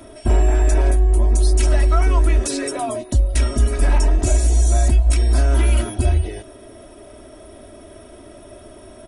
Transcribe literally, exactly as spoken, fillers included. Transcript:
That girl people shit though.